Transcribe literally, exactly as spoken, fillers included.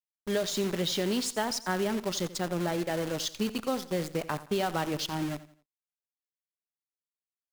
Los impresionistas habían cosechado la ira de los críticos desde hacía varios años.